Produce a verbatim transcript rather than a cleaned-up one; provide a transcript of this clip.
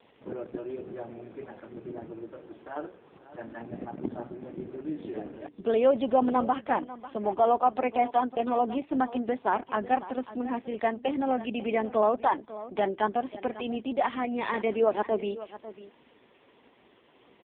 laboratorium yang mungkin akan lebih besar dan hanya satu-satunya di Indonesia. Beliau juga menambahkan, semoga lokal perkayaan teknologi semakin besar agar terus menghasilkan teknologi di bidang kelautan dan kantor seperti ini tidak hanya ada di Wakatobi.